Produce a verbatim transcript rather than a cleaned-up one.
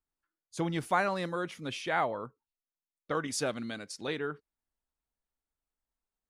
So when you finally emerge from the shower, thirty-seven minutes later,